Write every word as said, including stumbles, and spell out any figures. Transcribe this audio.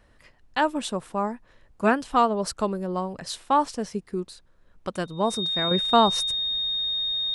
Ever so far, Grandfather was coming along as fast as he could, but that wasn't very fast.